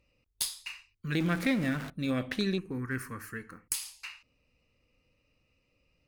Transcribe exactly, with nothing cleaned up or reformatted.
Mlima Kenya ni wa pili kwa urefu Afrika.